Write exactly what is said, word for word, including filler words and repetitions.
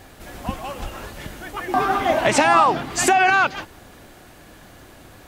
It's hell! Seven up!